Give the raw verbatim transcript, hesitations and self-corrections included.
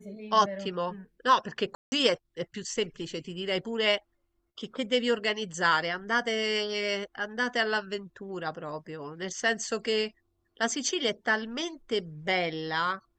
libero. Ottimo. Mm. No, perché così è, è più semplice, ti direi pure che, che devi organizzare. Andate, andate all'avventura proprio, nel senso che la Sicilia è talmente bella